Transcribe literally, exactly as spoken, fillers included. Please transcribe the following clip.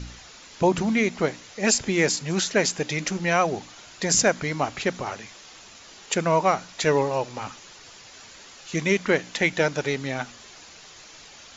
ဗုဒ္ဓဟူးနေ့အတွက် เอส บี เอส News Flash သတင်းထူးများကိုတင်ဆက်ပေးမှာဖြစ်ပါတယ်။ကျွန်တော်က Gerald အောင်ပါ။ယနေ့အတွက်ထိပ်တန်းသတင်းများ